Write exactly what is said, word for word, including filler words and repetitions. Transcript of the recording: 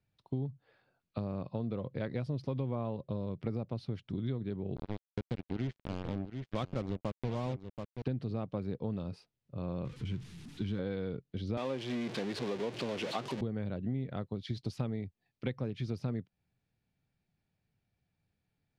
Uh, Ondro, ja, ja som sledoval uh, predzápasové štúdio, kde bol Peter Juriš, on dvakrát zopakoval, tento zápas je o nás. Uh, že, že, že záleží ten výsledok od toho, že ako budeme hrať my, ako čisto sami, v preklade čisto sami